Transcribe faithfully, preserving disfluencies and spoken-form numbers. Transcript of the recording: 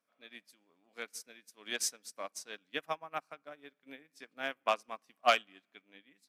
ներից ուղերձներից, որ ես եմ ստացել եւ համանախագահ երկրներից եւ նաեւ բազմաթիվ այլ երկրներից,